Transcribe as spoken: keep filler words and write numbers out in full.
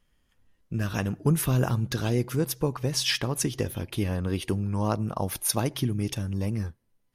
Nach einem Unfall am Dreieck Würzburg West staut sich der Verkehr in Richtung Norden auf zwei Kilometern Länge.